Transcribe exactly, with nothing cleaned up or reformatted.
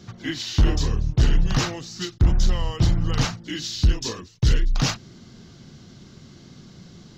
It's your birthday. We gon' sip Bacardi like it's your birthday.